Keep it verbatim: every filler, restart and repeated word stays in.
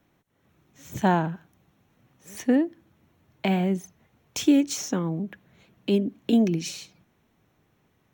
Tha. Th as th sound in English.